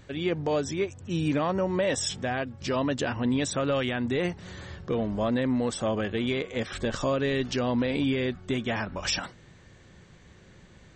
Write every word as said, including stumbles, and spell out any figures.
بازی ایران و مصر در جام جهانی سال آینده به عنوان مسابقه افتخار جامعه دگرباشان.